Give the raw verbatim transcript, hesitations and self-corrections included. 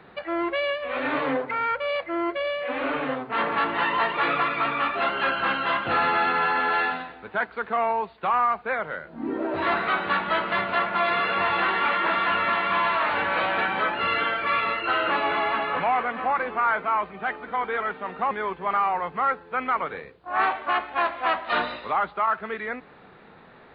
The Texaco Star Theater. More than forty-five thousand Texaco dealers from Commu to an hour of mirth and melody. With our star comedian,